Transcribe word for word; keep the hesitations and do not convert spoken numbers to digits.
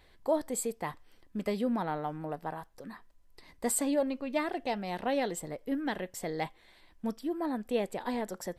kohti sitä, mitä Jumalalla on mulle varattuna. Tässä ei ole niin kuin järkeä meidän rajalliselle ymmärrykselle, mutta Jumalan tiet ja ajatukset